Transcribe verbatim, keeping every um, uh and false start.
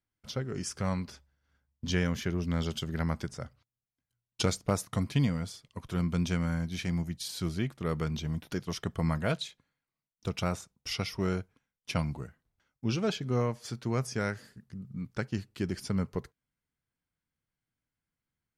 Dlaczego i skąd dzieją się różne rzeczy w gramatyce? Just Past Continuous, o którym będziemy dzisiaj mówić z Suzy, która będzie mi tutaj troszkę pomagać, to czas przeszły ciągły. Używa się go w sytuacjach takich, kiedy chcemy pod...